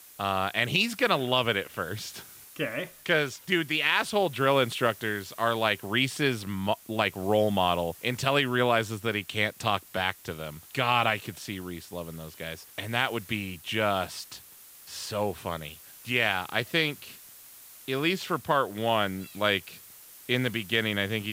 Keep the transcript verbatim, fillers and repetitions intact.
Uh, and he's going to love it at first. Okay. Because, dude, the asshole drill instructors are like Reese's mo- like role model until he realizes that he can't talk back to them. God, I could see Reese loving those guys. And that would be just so funny. Yeah, I think, at least for part one, like, in the beginning, I think he